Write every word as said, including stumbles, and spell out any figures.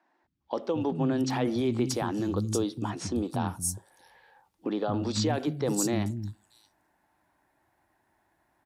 어떤 부분은 잘 이해되지 않는 것도 많습니다. 우리가 무지하기 때문에